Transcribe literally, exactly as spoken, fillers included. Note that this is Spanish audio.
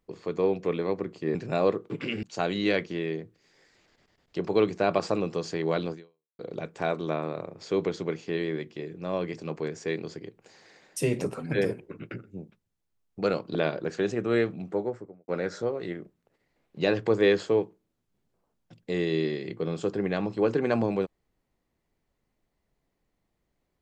fue todo un problema porque el entrenador sabía que, que un poco lo que estaba pasando, entonces igual nos dio la charla súper, súper heavy de que no, que esto no puede ser, no sé qué. Sí, Entonces, totalmente. bueno, la, la experiencia que tuve un poco fue como con eso y ya después de eso, eh, cuando nosotros terminamos, que igual terminamos en buen